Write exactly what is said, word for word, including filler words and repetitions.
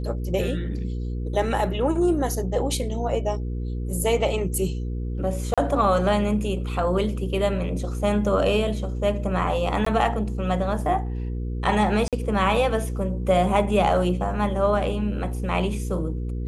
بتوع ابتدائي مم. لما قابلوني ما صدقوش ان هو ايه ده، ازاي ده انتي. بس شاطرة والله ان انتي تحولتي كده من شخصية انطوائية لشخصية اجتماعية. انا بقى كنت في المدرسة، انا ماشي اجتماعية بس كنت هادية قوي، فاهمة اللي هو ايه، ما تسمعليش صوت.